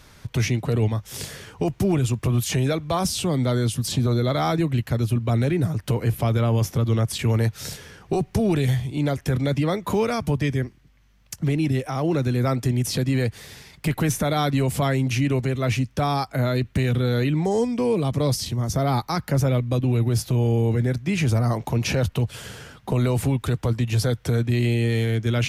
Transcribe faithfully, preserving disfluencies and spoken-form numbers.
otto cinque Roma. Oppure su Produzioni dal Basso, andate sul sito della radio, cliccate sul banner in alto e fate la vostra donazione. Oppure, in alternativa ancora, potete venire a una delle tante iniziative che questa radio fa in giro per la città eh, e per il mondo. La prossima sarà a Casale Alba due questo venerdì, ci sarà un concerto con Leo Fulcro e poi il D J set de, della città.